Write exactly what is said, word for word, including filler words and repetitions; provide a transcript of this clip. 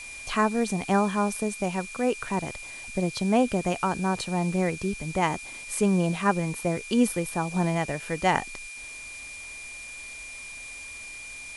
Taverns and alehouses, they have great credit, but at Jamaica they ought not to run very deep in debt, seeing the inhabitants there easily sell one another for debt.